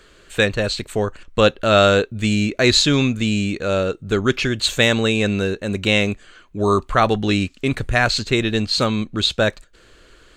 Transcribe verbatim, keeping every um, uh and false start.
Fantastic Four, but uh, the I assume the uh, the Richards family and the and the gang were probably incapacitated in some respect.